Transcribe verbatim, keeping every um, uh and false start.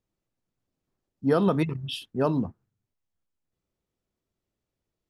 يلا بينا يا باشا، يلا.